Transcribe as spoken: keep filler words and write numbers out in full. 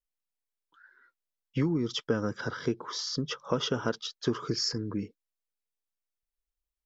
Юу ирж байгааг харахыг хүссэн ч хойшоо харж зүрхэлсэнгүй.